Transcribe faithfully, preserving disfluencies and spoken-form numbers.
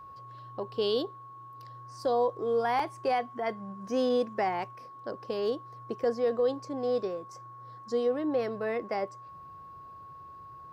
Okay, so let's get that did back, okay, because you're going to need it. Do you remember that